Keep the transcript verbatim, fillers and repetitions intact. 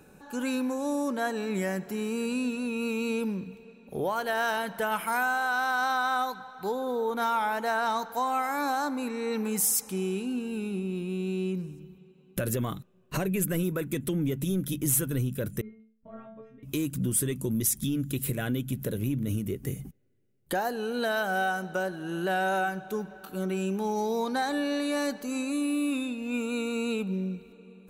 تكرمون اليتيم ولا تحاضون على طعام المسكين। तर्जमा, हरगिज नहीं बल्कि तुम यतीम की इज्जत नहीं करते, एक दूसरे को मिस्कीन के खिलाने की तरगीब नहीं देते। कल्ला बल ला तुक्रिमून अल यतीम